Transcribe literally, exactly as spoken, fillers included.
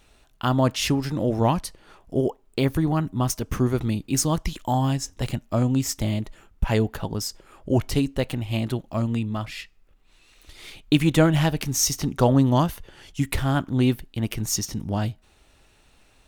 Are my children all right? Or everyone must approve of me is like the eyes that can only stand pale colours, or teeth that can handle only mush. If you don't have a consistent goal in life, you can't live in a consistent way.